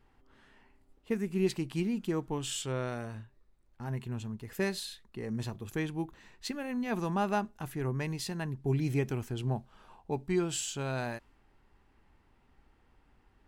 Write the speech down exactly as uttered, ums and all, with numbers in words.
Χαίρετε κυρίες και κύριοι, και όπως ε, ανακοινώσαμε και χθες και μέσα από το Facebook, σήμερα είναι μια εβδομάδα αφιερωμένη σε έναν πολύ ιδιαίτερο θεσμό, ο οποίος ε,